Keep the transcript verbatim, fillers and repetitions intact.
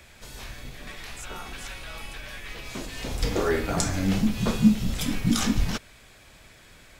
Don't worry about him.